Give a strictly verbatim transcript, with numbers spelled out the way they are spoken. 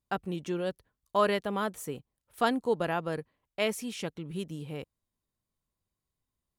اپنی جرأت اور اعتماد سے فن کو برابر ایسی شکل بھی دی ہے ۔